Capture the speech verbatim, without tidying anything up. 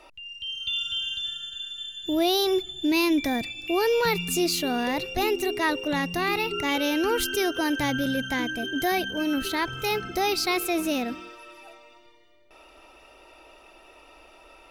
Wayne Mentor, un mărțișor pentru calculatoare care nu știu contabilitate. Doi unu șapte doi șase zero.